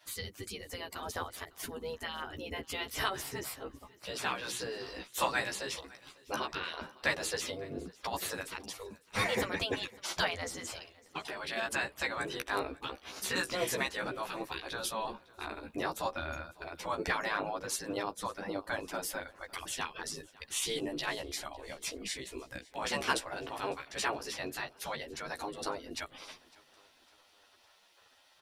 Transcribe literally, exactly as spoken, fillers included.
是自己的这个高效产出，你的你的诀窍是什么？诀窍就是做对的事情，然后把对的事情多次的产出。你怎么定义对的事情 ？OK， 我觉得这这个问题非常棒。其实经营自媒体有很多方法，就是说，呃，你要做的呃图文漂亮，或者是你要做的很有个人特色，会搞笑，还是吸引人家眼球，有情绪什么的。我先探索了很多方法，就像我之前在做研究，在工作上的研究。